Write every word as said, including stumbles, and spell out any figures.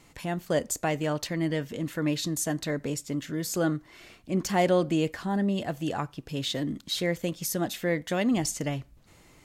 pamphlets by the Alternative Information Center based in Jerusalem entitled The Economy of the Occupation. Shir, thank you so much for joining us today.